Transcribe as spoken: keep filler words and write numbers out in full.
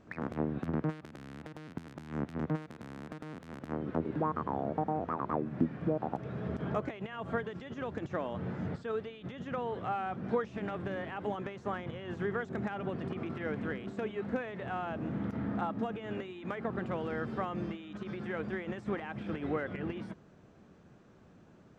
Okay, now for the digital control. So the digital uh, portion of the Avalon baseline is reverse compatible to T B three oh three. So you could um, uh, plug in the microcontroller from the T B three oh three and this would actually work, at least